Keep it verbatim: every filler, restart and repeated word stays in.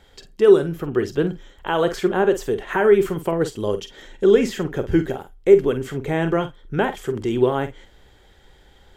Dylan from Brisbane, Alex from Abbotsford, Harry from Forest Lodge, Elise from Kapuka, Edwin from Canberra, Matt from D Y,